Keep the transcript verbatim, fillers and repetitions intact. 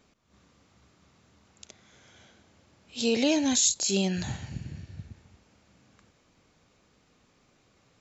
елена штин